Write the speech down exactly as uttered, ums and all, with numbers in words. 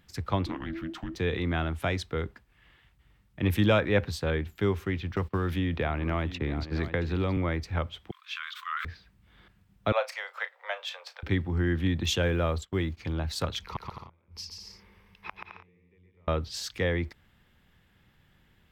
to contact me through Twitter, email and Facebook. And if you like the episode, feel free to drop a review down in iTunes, as it goes a long way to help support the show's growth. I'd like to give a quick mention to the people who reviewed the show last week and left such comments. Scary.